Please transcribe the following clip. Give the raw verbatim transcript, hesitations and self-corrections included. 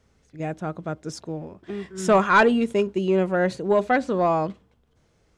We got to talk about the school. Mm-hmm. So how do you think the university, well, first of all,